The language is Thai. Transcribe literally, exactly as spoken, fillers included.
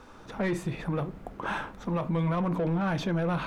ใช่สิสำหรับสำหรับมึงแล้วมันคงง่ายใช่ไหมล่ะ